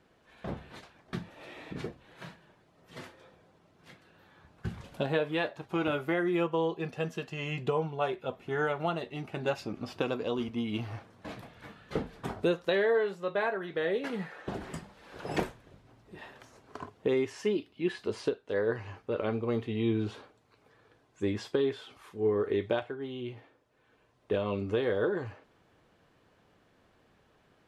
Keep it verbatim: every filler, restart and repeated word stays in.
I have yet to put a variable intensity dome light up here. I want it incandescent instead of L E D. There's the battery bay. A seat used to sit there, but I'm going to use the space for a battery down there.